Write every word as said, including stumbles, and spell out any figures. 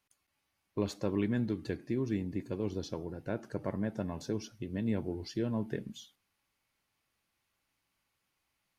L'establiment d'objectius i indicadors de seguretat que permeten el seu seguiment i evolució en el temps.